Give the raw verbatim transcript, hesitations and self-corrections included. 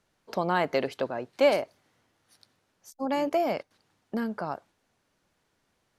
唱えてる人がいて、それでなんか